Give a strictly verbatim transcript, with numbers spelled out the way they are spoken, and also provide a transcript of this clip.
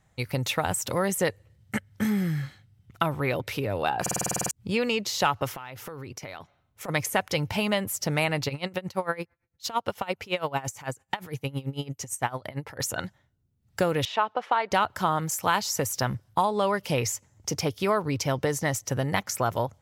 you can trust, or is it a real P O S? You need Shopify for retail. From accepting payments to managing inventory, Shopify P O S has everything you need to sell in person. Go to shopify.com slash system, all lowercase, to take your retail business to the next level